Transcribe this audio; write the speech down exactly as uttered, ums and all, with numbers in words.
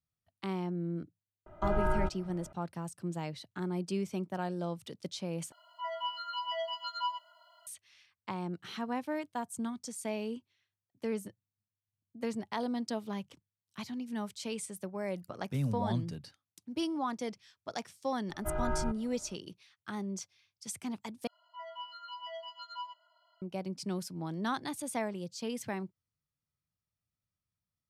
Um, I'll be thirty when this podcast comes out, and I do think that I loved The Chase. Um, however, that's not to say there's there's an element of like, I don't even know if chase is the word, but like being fun. wanted. Being wanted, but like fun and spontaneity and just kind of adventure. Getting to know someone, not necessarily a chase where I'm